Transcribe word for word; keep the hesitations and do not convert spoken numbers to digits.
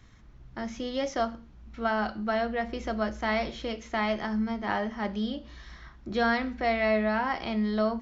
a series of biographies about Syed Sheikh Syed Ahmad Al-Hadi, Joan Pereira and Low